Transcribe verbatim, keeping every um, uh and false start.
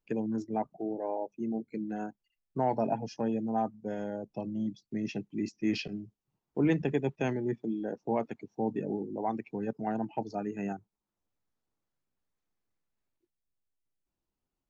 كده وننزل نلعب كورة، في ممكن آه، نقعد على القهوة شوية نلعب آه، ترنيب ستيشن بلاي ستيشن. قول لي انت كده بتعمل ايه في, ال... في وقتك الفاضي، او لو عندك هوايات معينة محافظ عليها يعني.